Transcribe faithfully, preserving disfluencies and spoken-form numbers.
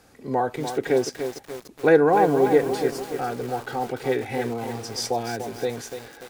markings, because later on when we get into uh, the more complicated hammer-ons and slides and things,